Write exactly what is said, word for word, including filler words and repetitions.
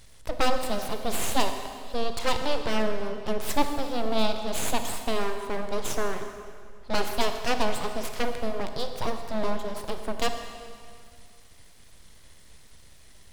The branches of his ship he tightly bound, and swiftly he made his ship sail from the shore. And I said others of his company were each of the notice and forget